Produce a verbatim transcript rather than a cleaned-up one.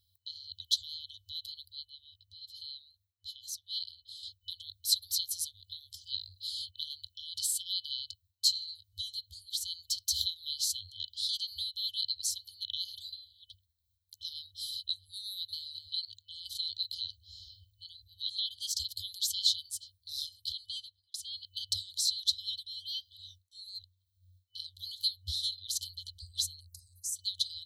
uh, a child above and a grade level above him pass away under circumstances that were unclear. And I decided to be the person to tell my son that. He didn't know about it. It was something that I had heard, um, a rumor about, and I thought, okay, you know, we have a lot of these tough conversations. You can be the person that talks to your child about it, or uh, one of their peers can be the person that talks to their child